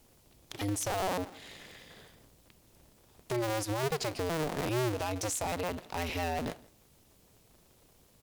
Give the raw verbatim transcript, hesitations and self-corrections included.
And so there was one particular morning that I decided I had